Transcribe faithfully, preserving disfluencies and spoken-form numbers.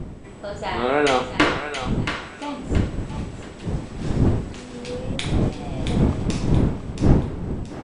坐下来。No no no no no。这样子。